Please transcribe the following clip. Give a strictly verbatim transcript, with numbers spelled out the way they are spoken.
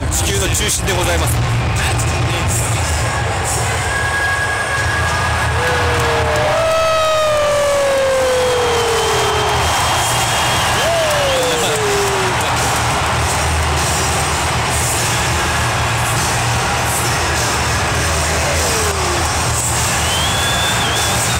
地球の中心でございます。